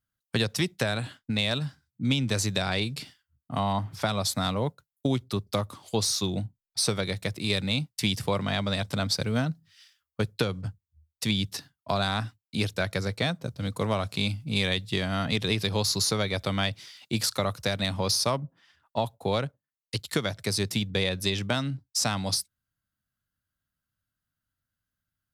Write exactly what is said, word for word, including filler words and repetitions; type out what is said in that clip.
hogy a Twitternél mindez idáig a felhasználók úgy tudtak hosszú szövegeket írni, tweet formájában értelemszerűen, hogy több tweet alá írták ezeket, tehát amikor valaki ír egy, ír egy hosszú szöveget, amely X karakternél hosszabb, akkor egy következő tweet bejegyzésben számoz